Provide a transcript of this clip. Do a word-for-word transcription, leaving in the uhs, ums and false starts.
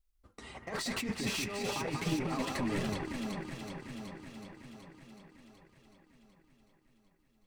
Execute the show I P out command.